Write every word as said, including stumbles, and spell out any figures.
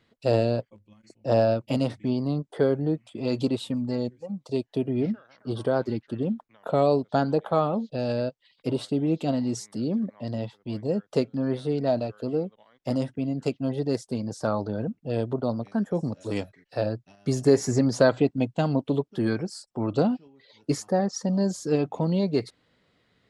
Eee, eee, N F B'nin körlük, eee, girişimlerinin direktörüyüm, icra direktörüyüm. Carl ben de Carl, eee, erişilebilirlik analistiyim N F B'de. Teknolojiyle alakalı N F B'nin teknoloji desteğini sağlıyorum. Eee, burada olmaktan çok mutluyum. Eee, biz de sizi misafir etmekten mutluluk duyuyoruz burada. İsterseniz, eee, konuya geç